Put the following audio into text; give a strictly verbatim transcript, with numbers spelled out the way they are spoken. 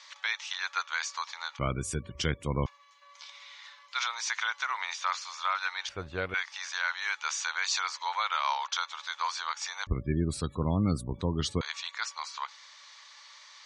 pet hiljada dvesta dvadeset četiri. Državni sekretar u Ministarstvu zdravlja Mirsad Đerek izjavio je da se već razgovara o četvrtoj dozi vakcine protiv virusa korona zbog toga što efikasnost vakcine